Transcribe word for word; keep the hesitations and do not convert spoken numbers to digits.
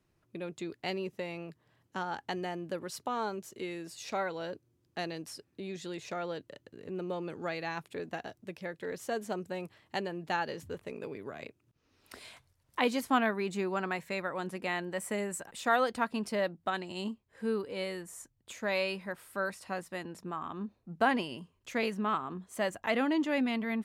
We don't do anything. Uh, and then the response is Charlotte, and it's usually Charlotte in the moment right after that the character has said something, and then that is the thing that we write. I just want to read you one of my favorite ones again. This is Charlotte talking to Bunny, who is Trey, her first husband's mom. Bunny, Trey's mom, says, I don't enjoy Mandarin